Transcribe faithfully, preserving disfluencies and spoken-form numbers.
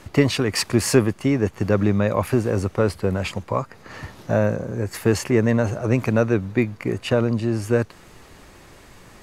potential exclusivity that the W M A offers as opposed to a national park. Uh, that's firstly. And then I, I think another big challenge is that